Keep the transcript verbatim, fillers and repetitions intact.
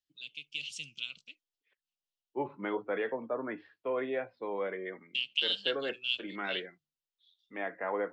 la que quieras centrarte? Uf, me gustaría contar una historia sobre um, tercero de primaria. Me acabo de